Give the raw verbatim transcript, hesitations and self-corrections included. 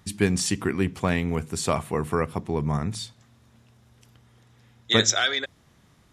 He's been secretly playing with the software for a couple of months. Yes, but, I mean,